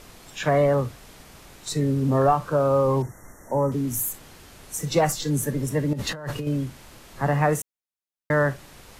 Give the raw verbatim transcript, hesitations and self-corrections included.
trail to Morocco, all these suggestions that he was living in Turkey, had a house here,